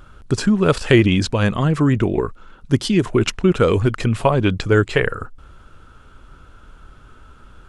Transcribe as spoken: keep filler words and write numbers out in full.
The two left Hades by an ivory door, the key of which Pluto had confided to their care.